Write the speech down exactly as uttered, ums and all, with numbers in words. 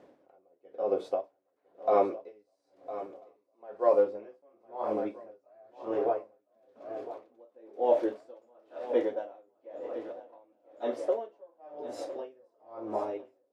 I might get other stuff. Um, is um, my brothers, and this one's mine because I actually like what they offered so much. I figured that I would get it. I'm still unsure if I will display this on my